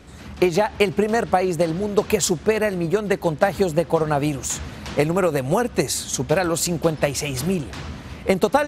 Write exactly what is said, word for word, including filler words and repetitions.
Es ya el primer país del mundo que supera el millón de contagios de coronavirus. El número de muertes supera los cincuenta y seis mil. En total,